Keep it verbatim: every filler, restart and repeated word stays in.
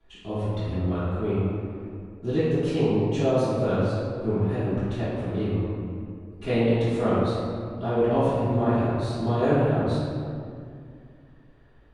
offered to him by the Queen, that the King Charles the First, whom Heaven protect from evil, came into France, I would offer him my house, my own house.